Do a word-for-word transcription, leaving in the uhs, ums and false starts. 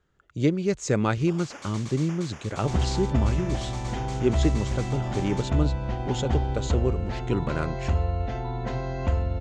ییٚمہ یتھ سہ ماہی منٛز آمدنی منٛز گراوٹ سۭتۍ مایوس، ییٚمہ سۭتۍ مستقبل قریبس منٛز وسعتک تصور مشکل بنان چھ۔